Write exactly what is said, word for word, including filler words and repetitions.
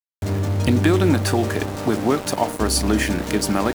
In building the toolkit, we've worked to offer a solution that gives Melic